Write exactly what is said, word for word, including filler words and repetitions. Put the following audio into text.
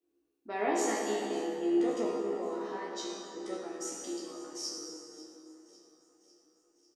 Barasa Idi ni mtoto mkubwa wa Haji kutoka msikiti wa Kasulu.